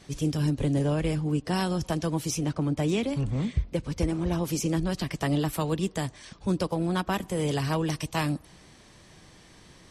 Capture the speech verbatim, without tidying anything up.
distintos emprendedores ubicados, tanto en oficinas como en talleres. Uh-huh. Después tenemos las oficinas nuestras que están en Las Favoritas, junto con una parte de las aulas que están